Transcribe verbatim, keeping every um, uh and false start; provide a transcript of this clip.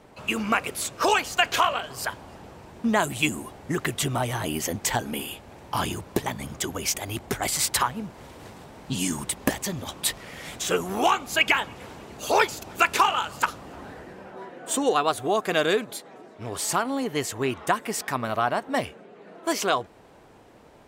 You maggots, hoist the colours! Now you, look into my eyes and tell me, are you planning to waste any precious time? You'd better not. So once again, hoist the colours! So I was walking around, no, suddenly this wee duck is coming right at me. This little